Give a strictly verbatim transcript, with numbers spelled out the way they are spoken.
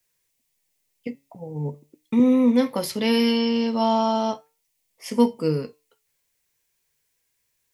結構、うーん、なんかそれは、すごく